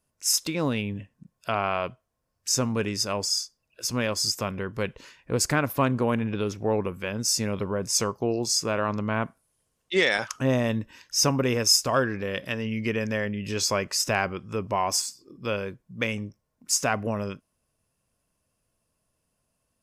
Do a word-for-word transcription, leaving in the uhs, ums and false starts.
stealing uh, somebody's else, somebody else's thunder, but it was kind of fun going into those world events, you know, the red circles that are on the map. Yeah. And somebody has started it, and then you get in there and you just like stab the boss, the main, stab one of the